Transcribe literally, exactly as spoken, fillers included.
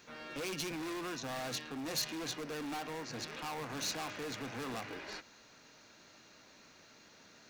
Aging rulers are as promiscuous with their metals as power herself is with her lovers.